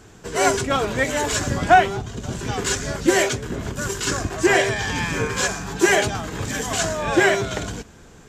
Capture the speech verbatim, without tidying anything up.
Let's go, nigga. Hey! Yeah! Yeah! Yeah! Yeah!